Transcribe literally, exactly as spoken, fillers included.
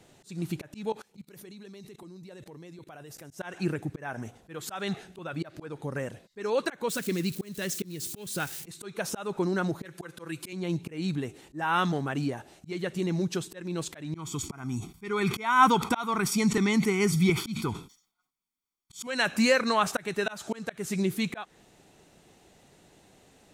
significativo y preferiblemente con un día de por medio para descansar y recuperarme. Pero saben, todavía puedo correr. Pero otra cosa que me di cuenta es que mi esposa, estoy casado con una mujer puertorriqueña increíble. La amo, María, y ella tiene muchos términos cariñosos para mí. Pero el que ha adoptado recientemente es viejito. Suena tierno hasta que te das cuenta que significa